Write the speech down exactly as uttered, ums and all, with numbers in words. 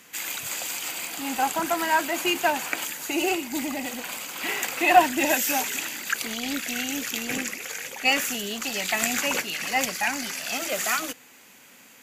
Mientras tanto me das besitos. Sí. Qué gracioso. Sí, sí, sí. Que sí, que yo también te quiero, yo también, yo también.